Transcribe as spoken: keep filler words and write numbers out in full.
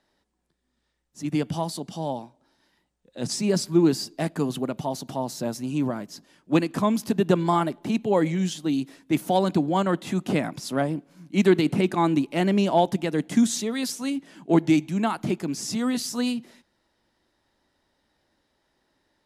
See, the Apostle Paul, uh, C S Lewis echoes what Apostle Paul says, and he writes, when it comes to the demonic, people are usually, they fall into one or two camps, right? Either they take on the enemy altogether too seriously, or they do not take him seriously